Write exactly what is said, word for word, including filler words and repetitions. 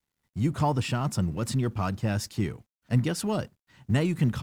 You call the shots on what's in your podcast queue. And guess what? Now you can call